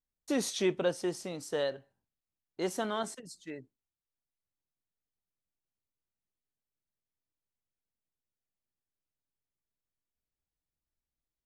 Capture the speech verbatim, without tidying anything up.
Assisti, pra ser sincero. Esse eu não assisti.